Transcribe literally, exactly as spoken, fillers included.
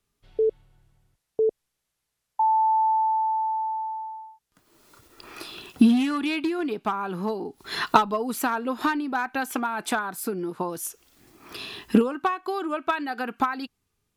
यो radio Nepal हो। अब उषा लोहानीबाट समाचार सुन्नुहोस्। रोल्पाको रोल्पा नगरपालिका